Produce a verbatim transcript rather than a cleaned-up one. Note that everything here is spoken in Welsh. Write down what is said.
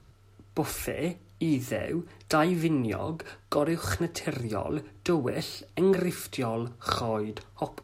bwffe, iddew, daufiniog, goruwchnaturiol, dywyll, enghreifftiol, choed, hop